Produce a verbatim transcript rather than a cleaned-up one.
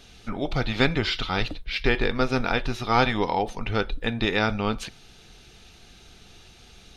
Wenn Opa die Wände streicht, stellt er immer sein altes Radio auf und hört N D R neunzig.